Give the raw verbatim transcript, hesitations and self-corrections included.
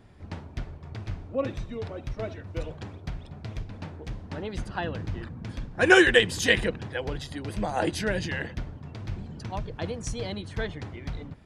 What did you do with my treasure, Bill? Well, my name is Tyler, dude. I know your name's Jacob. Now what did you do with my treasure? What are you talking? I didn't see any treasure, dude. And